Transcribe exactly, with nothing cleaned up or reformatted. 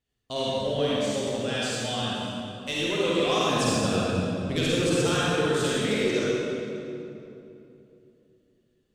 of points over the last month, and you look at the offense has done, because there was a time where we were saying, maybe the